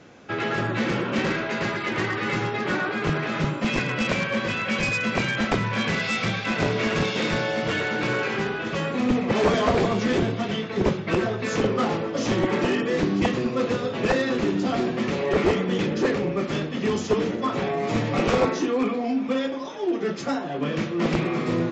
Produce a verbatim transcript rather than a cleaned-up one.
You're so fine. I love you alone, baby, all the time.